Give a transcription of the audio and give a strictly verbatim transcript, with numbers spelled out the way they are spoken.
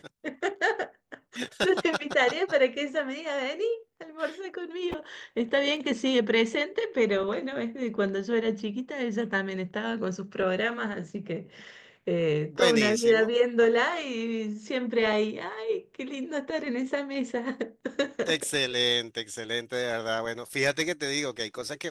Yo te invitaría para que ella me diga, vení, almorzá conmigo. Está bien que sigue presente, pero bueno, es de cuando yo era chiquita, ella también estaba con sus programas, así que eh, toda una vida Buenísimo. viéndola y siempre hay, ay, qué lindo estar en esa mesa. Excelente, excelente, de verdad. Bueno, fíjate que te digo que hay cosas que